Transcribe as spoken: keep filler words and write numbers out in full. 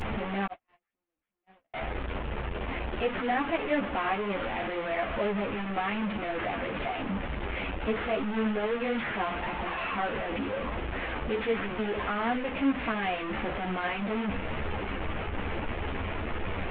to know it's not that your body is everywhere or that your mind knows everything. It's that you know yourself at the heart of you, which is beyond the confines that the mind and